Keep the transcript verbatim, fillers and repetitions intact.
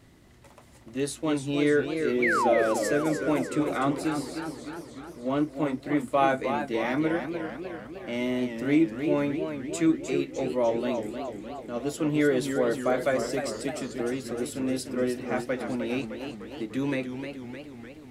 This one here is uh, seven point two ounces, one point three five in diameter, and three point two eight overall length. Now this one here is for five five six two two three, so this one is threaded half by twenty-eight. They do make